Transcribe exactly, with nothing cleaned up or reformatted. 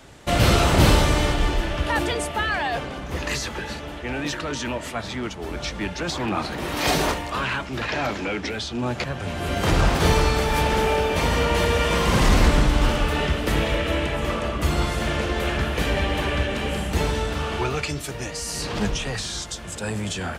Captain Sparrow! Elizabeth, you know, these clothes do not flatter you at all. It should be a dress or nothing. I happen to have no dress in my cabin. We're looking for this. The chest of Davy Jones.